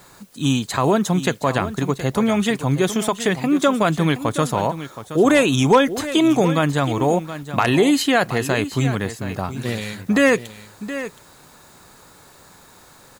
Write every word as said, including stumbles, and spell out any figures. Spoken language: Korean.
이 자원정책과장 그리고 대통령실 경제수석실 행정관 등을 거쳐서 올해 이월 특임 공관장으로 말레이시아 대사에 부임을 했습니다. 그런데